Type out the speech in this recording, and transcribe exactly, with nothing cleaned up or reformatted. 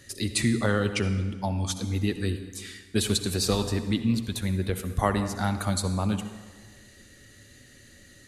a two-hour adjournment almost immediately. This was to facilitate meetings between the different parties and council management.